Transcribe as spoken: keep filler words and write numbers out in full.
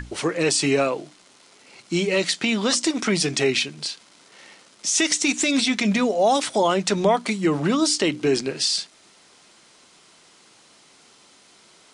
for S E O. E X P listing presentations. sixty things you can do offline to market your real estate business.